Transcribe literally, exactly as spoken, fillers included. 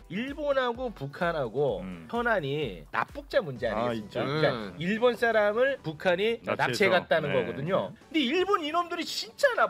일본하고 북한하고 음. 현안이 납북자 문제 아니겠습니까? 아, 그러니까 음. 일본 사람을 북한이 납치해갔다는 네. 거거든요. 근데 일본 이놈들이 진짜 나